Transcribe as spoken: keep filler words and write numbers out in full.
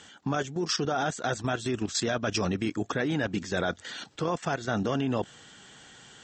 مجبور شده است از مرز روسیه به جانب اوکراین بگذرد تا فرزندان ناب